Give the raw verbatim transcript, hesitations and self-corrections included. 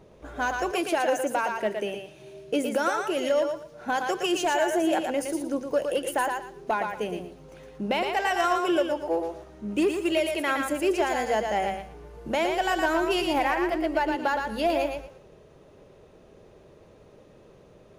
हाथों के इशारों से बात करते हैं। इस गांव के लोग हाथों के इशारों से ही अपने सुख दुख को एक साथ बांटते हैं। बैंकला गांव के लोगों को डीप विलेज के नाम से भी जाना जाता है। बैंकला गांव की एक हैरान करने वाली बात यह है